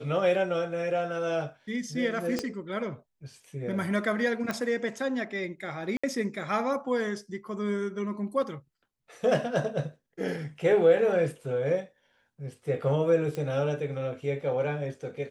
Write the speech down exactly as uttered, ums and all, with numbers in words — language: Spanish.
No era, no, no era nada. Sí, sí, de, era de... físico, claro. Hostia. Me imagino que habría alguna serie de pestañas que encajaría y si encajaba, pues disco de, de uno coma cuatro. Qué bueno esto, ¿eh? Hostia, cómo ha evolucionado la tecnología que ahora esto, que